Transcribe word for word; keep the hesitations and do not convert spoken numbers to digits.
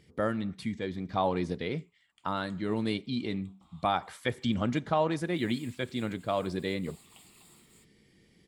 burning two thousand calories a day and you're only eating back fifteen hundred calories a day, you're eating fifteen hundred calories a day and you're